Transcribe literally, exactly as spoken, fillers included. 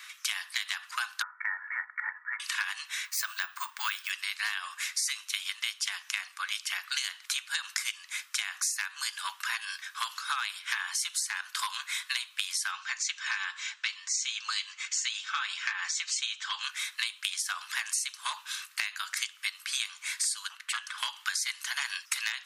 จากระดับความต้องการเลือดขั้นพื้นฐานสำหรับผู้ป่วยอยู่ในลาวซึ่งจะเห็นได้จากการบริจาคเลือดที่เพิ่มขึ้นจาก สามหมื่นหกพันหกร้อยห้าสิบสาม ถงในปีสองพันสิบห้าเป็น สี่หมื่นสี่ร้อยห้าสิบสี่ ถงในปีสองพันสิบหกแต่ก็ขึ้นเป็นเพียง ศูนย์จุดหกเปอร์เซ็นต์ เท่านั้นขณะ